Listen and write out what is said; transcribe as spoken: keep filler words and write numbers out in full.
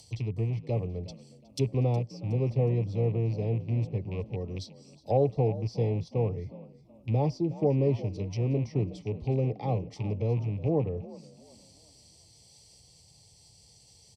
to the British government, diplomats, military observers, and newspaper reporters all told the same story. Massive formations of German troops were pulling out from the Belgian border,